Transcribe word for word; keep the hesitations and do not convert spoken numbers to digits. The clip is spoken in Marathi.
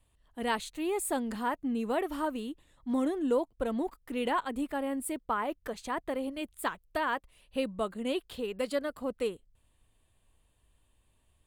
राष्ट्रीय संघात निवड व्हावी म्हणून लोक प्रमुख क्रीडा अधिकाऱ्यांचे पाय कशा तऱ्हेने चाटतात हे बघणे खेदजनक होते.